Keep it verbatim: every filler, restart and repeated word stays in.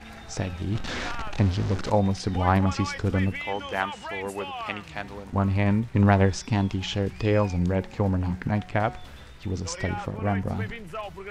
said he, and he looked almost sublime as he stood on the cold damp floor with a penny candle in one hand, in rather scanty shirt tails and red Kilmarnock nightcap. He was a study for Rembrandt.